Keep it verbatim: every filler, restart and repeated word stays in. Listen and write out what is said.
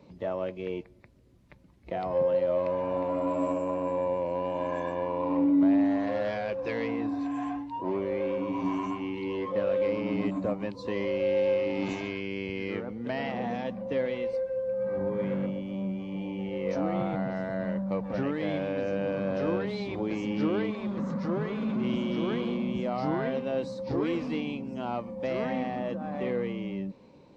delegate Galileo. Mad theories. We delegate Da Vinci. Mad theories. We are Copernicus. Dreams, we, dreams, dreams, we dreams, are the squeezing of bad theories.